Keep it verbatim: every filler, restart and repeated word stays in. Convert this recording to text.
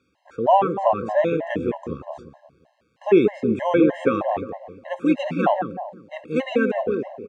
So long on saying please enjoy your shopping, and if we can help in any other way,